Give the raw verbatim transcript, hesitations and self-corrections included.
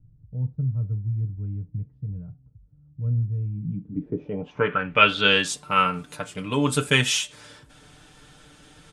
Autumn has a weird way of mixing it up. One day you can be fishing straight line buzzers and catching loads of fish.